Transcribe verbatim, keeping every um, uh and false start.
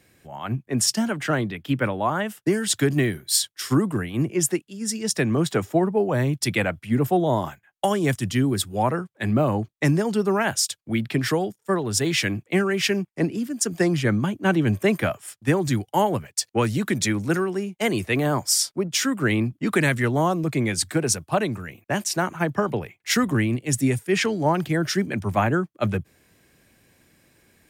on. Instead of trying to keep it alive, there's good news. TruGreen is the easiest and most affordable way to get a beautiful lawn. All you have to do is water and mow, and they'll do the rest. Weed control, fertilization, aeration, and even some things you might not even think of. They'll do all of it, while you can do literally anything else. With TruGreen, you can have your lawn looking as good as a putting green. That's not hyperbole. TruGreen is the official lawn care treatment provider of the